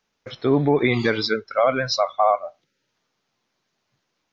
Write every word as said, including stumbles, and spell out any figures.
Verdugo in der zentralen Sahara.